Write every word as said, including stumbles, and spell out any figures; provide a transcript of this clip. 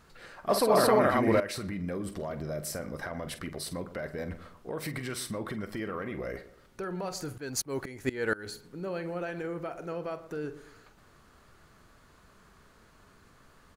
I also wonder how many people would actually be noseblind to that scent with how much people smoked back then, or if you could just smoke in the theater anyway. There must have been smoking theaters, knowing what I knew about know about the